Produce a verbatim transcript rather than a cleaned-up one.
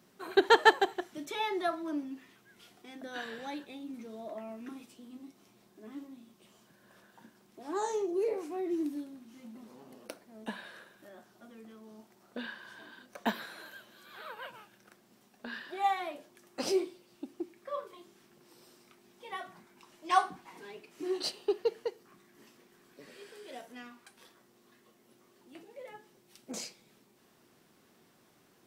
The Tan Devil and, and the White Angel are on my team, and I'm an angel. And I, we're fighting the big devil, because the other devil. Yay! Go with me. Get up. Nope. Like. You can get up now. You can get up.